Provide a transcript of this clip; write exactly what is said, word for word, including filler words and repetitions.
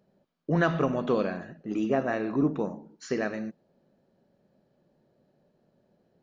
Una promotora ligada al grupo se la vendió.